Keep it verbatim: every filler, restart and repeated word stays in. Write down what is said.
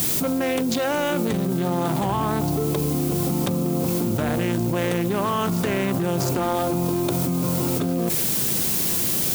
The manger in your heart, that is where your Savior starts.